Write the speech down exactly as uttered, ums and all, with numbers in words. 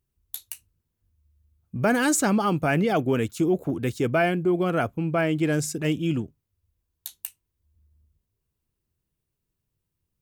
Bana an samu amfani a gonaki uku da ke bayan dogon rafin bayan gidan su Ɗan'ilu.